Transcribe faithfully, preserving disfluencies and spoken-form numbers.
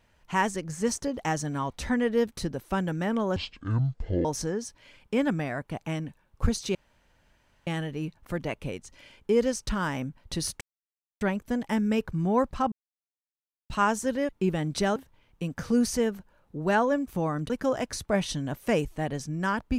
has existed as an alternative to the fundamentalist impulses in America and Christianity for decades. It is time to strengthen and make more public, positive, evangelical, inclusive, well-informed, political expression of faith that is not be